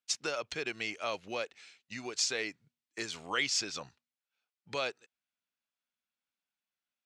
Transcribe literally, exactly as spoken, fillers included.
It's the epitome of what you would say is racism. But